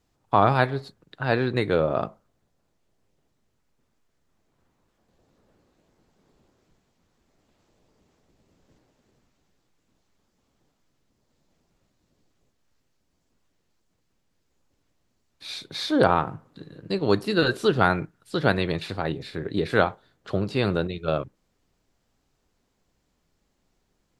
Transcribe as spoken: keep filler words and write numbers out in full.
好像还是还是那个是是啊，那个我记得四川四川那边吃法也是也是啊，重庆的那个